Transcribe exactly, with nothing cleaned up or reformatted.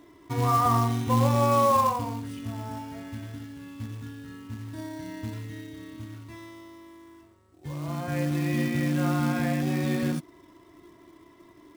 One more try. Why did I